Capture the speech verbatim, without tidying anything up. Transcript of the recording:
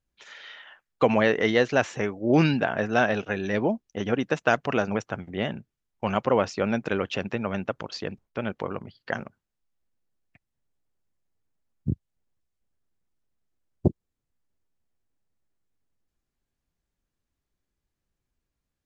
Como e- ella es la segunda, es la, el relevo, ella ahorita está por las nubes también, con una aprobación entre el ochenta y noventa por ciento en el pueblo mexicano.